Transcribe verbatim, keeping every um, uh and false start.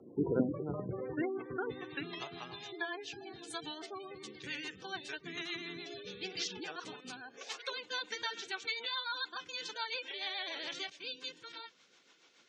Дальше мне заботу, ты только ты. И лишь мне охотно, только ты дальше ждешь меня, как нежно и прежде. И никто